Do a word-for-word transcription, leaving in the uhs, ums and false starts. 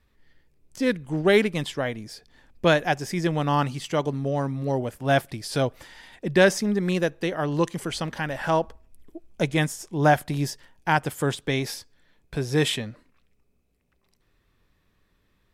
did great against righties, but as the season went on, he struggled more and more with lefties. So it does seem to me that they are looking for some kind of help against lefties at the first base position.